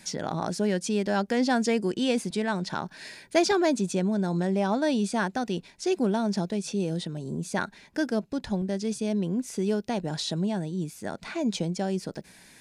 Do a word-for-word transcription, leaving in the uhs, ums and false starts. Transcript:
是了哈，所有企业都要跟上这一股 E S G 浪潮。在上半集节目呢，我们聊了一下到底这股浪潮对企业有什么影响，各个不同的这些名词又代表什么样的意思哦？碳权交易所的